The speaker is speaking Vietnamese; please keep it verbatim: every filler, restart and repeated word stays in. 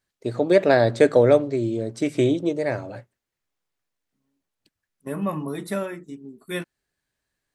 Thì không biết là chơi cầu lông thì ờ, chi phí như thế nào vậy? Nếu mà mới chơi thì mình khuyên